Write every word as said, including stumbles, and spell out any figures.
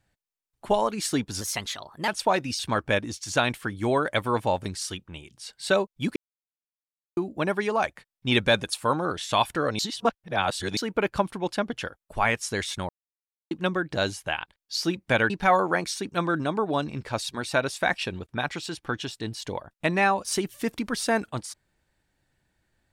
Quality sleep is essential, and that's why the Smart Bed is designed for your ever-evolving sleep needs. So you can do whenever you like. Need a bed that's firmer or softer on easy sleep? They sleep at a comfortable temperature, quiets their snore. Sleep Number does that. Sleep Better E-Power ranks Sleep Number number one in customer satisfaction with mattresses purchased in-store. And now, save fifty percent on